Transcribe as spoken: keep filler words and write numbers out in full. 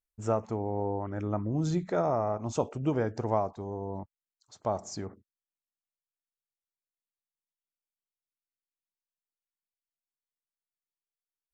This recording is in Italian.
Usato nella musica, non so, tu dove hai trovato spazio?